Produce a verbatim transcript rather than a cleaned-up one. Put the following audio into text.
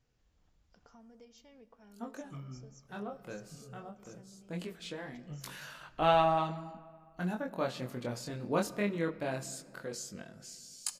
Okay. Mm-hmm. I love this. I love this. Thank you for sharing. Um, another question for Justin. What's been your best Christmas?